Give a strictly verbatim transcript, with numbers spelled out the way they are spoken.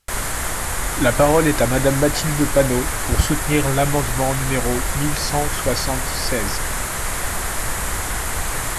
La parole est à Madame Mathilde Panot, pour soutenir l'amendement numéro mille cent soixante-seize.